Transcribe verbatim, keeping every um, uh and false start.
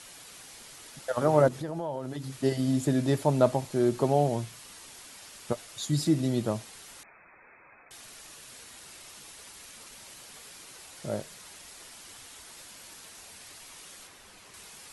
C'est vraiment la pire mort. Le mec, il, fait- il essaie de défendre n'importe comment. Genre, suicide limite, hein. Ouais.